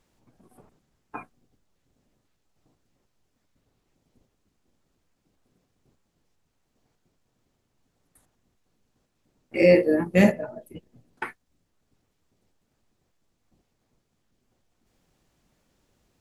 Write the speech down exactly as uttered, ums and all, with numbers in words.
Era verdade.